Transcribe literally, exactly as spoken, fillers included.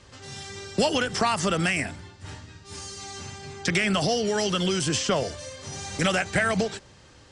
What would it profit a man to gain the whole world and lose his soul? You know that parable?